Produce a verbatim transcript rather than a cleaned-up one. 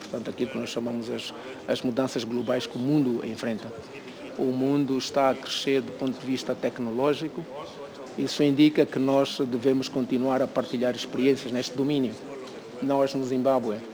Portanto, aquilo que nós chamamos as, as mudanças globais que o mundo enfrenta. O mundo está a crescer do ponto de vista tecnológico. Isso indica que nós devemos continuar a partilhar experiências neste domínio. Nós, no Zimbábue,